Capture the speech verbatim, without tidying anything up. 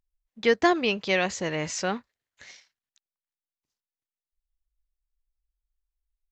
Yo también quiero hacer eso.